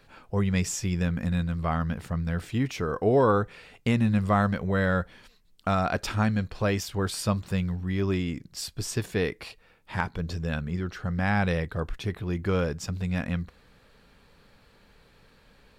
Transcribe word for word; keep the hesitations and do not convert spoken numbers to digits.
or you may see them in an environment from their future, or in an environment where uh, a time and place where something really specific happened to them, either traumatic or particularly good, something that imp-